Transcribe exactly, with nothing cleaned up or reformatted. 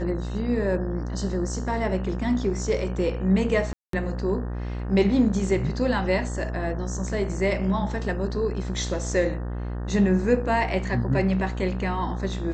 J'avais vu, euh, j'avais aussi parlé avec quelqu'un qui aussi était méga fan de la moto, mais lui il me disait plutôt l'inverse. Euh, dans ce sens-là, il disait, moi en fait la moto, il faut que je sois seule. Je ne veux pas être accompagnée par quelqu'un. En fait, je veux